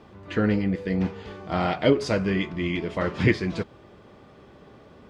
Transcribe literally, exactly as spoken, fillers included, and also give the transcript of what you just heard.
turning anything uh, outside the, the, the fireplace into